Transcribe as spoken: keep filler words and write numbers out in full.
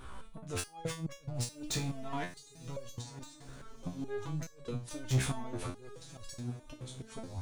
Of the five hundred thirteen nights, the Virgin has only one hundred thirty-five lived at in outdoors before.